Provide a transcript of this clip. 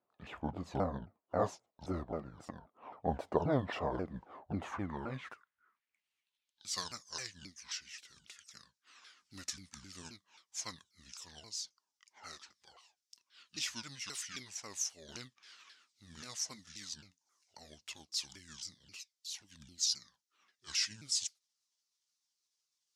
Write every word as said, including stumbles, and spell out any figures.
Ich würde sagen, erst selber lesen und dann entscheiden und vielleicht seine eigene Geschichte entwickeln, mit den Bildern von Nikolaus Heidelbach. Ich würde mich auf jeden Fall freuen, mehr von diesem Autor zu lesen und zu genießen. Erschienen ist